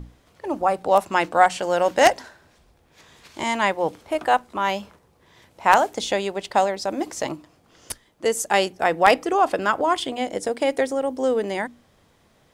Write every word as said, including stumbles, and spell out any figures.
I'm going to wipe off my brush a little bit, and I will pick up my palette to show you which colors I'm mixing. This, I, I wiped it off. I'm not washing it. It's okay if there's a little blue in there.